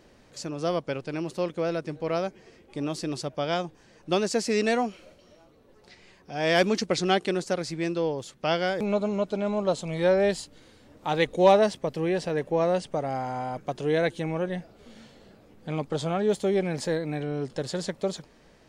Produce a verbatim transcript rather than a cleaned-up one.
Se nos daba, pero tenemos todo lo que va de la temporada que no se nos ha pagado. ¿Dónde está ese dinero? Eh, hay mucho personal que no está recibiendo su paga. No, no tenemos las unidades adecuadas, patrullas adecuadas para patrullar aquí en Morelia. En lo personal yo estoy en el, en el tercer sector.